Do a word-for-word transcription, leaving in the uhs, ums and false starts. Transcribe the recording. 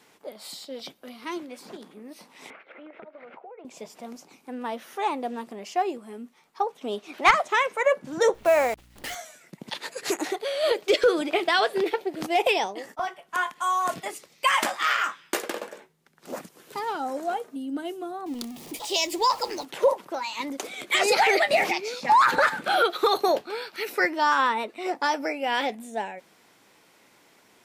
this is behind the scenes. We use all the recording systems, and my friend, I'm not going to show you him, helped me. Now time for the blooper! Dude, that was an epic fail. Look at all this guy. Ah! Ow, I need my mom. Kids, welcome to Poopland. That's what you're going to show. Oh, I forgot. I forgot, sorry.